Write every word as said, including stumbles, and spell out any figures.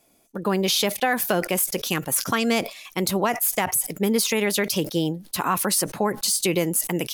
We're going to shift our focus to campus climate and to what steps administrators are taking to offer support to students and the